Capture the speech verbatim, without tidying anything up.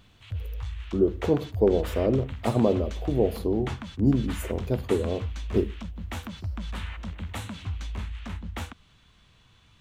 Le conte provençal Armanat Trouvenceau, mille huit cent quatre-vingts p.